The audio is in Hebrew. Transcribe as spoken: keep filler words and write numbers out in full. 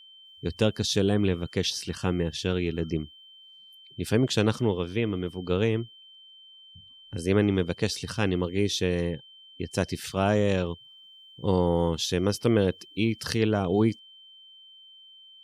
יותר קשה להם לבקש סליחה מאשר ילדים. לפעמים כשאנחנו רבים, המבוגרים, אז אם אני מבקש סליחה, אני מרגיש שיצאתי פרייר, או שמה זאת אומרת, היא התחילה, הוא